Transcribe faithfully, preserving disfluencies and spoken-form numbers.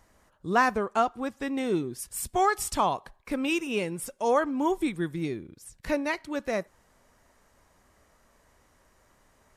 Lather up with the news, sports talk, comedians, or movie reviews. Connect with that